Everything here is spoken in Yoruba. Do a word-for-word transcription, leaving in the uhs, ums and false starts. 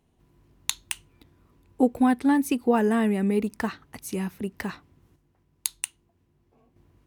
Òkun Atlantic wà láàrin Amẹ́ríkà àti Áfíríkà.